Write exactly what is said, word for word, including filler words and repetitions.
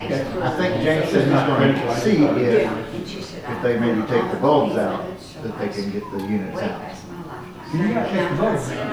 I think James said he's going to see if, if they maybe take the bulbs out, that they can get the units out. You got to take the bulbs out.